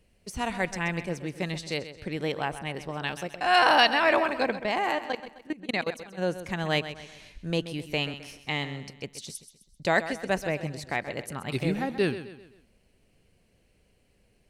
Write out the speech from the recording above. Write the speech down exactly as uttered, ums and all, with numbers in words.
just had a hard time because we finished it pretty late last night as well. And I was like, oh, now I don't want to go to bed. Like, you know, it's one of those kind of like make you think. And it's just dark is the best way I can describe it. It's not like if you had to